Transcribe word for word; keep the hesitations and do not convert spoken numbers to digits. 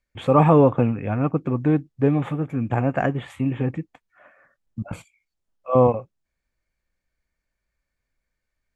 بصراحة هو كان يعني أنا كنت بتضغط دايما في فترة الامتحانات عادي في السنين اللي فاتت. بس اه